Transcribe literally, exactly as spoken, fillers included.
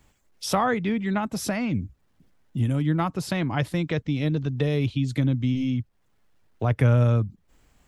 sorry, dude, you're not the same. You know, you're not the same. I think at the end of the day, he's going to be like a